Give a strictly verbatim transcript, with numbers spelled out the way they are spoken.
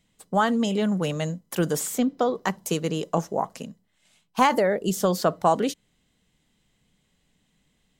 one million women through the simple activity of walking. Heather is also a published